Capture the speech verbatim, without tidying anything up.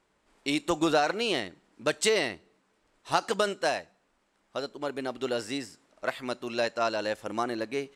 ईद तो गुजारनी है, बच्चे हैं, हक बनता है। हज़रत उमर बिन अब्दुल अज़ीज़ रहमतुल्लाह ताला अलैह फरमाने लगे